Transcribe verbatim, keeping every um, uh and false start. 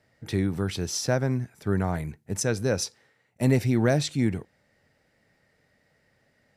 to verses seven through nine. It says this, "And if he rescued